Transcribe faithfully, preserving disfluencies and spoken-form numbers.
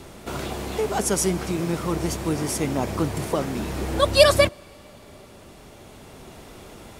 Te vas a sentir mejor después de cenar con tu familia. ¡No quiero ser...